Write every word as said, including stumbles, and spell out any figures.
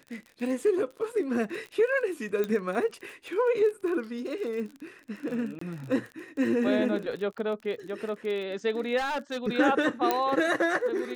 Parece la pócima. Yo no necesito el de match. Yo voy a estar bien. Bueno, yo, yo creo que, yo creo que seguridad, seguridad, por favor. Seguridad.